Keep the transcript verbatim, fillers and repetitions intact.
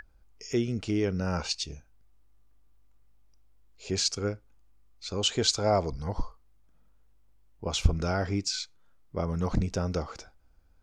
één keer naast je. Gisteren, zelfs gisteravond nog, was vandaag iets waar we nog niet aan dachten.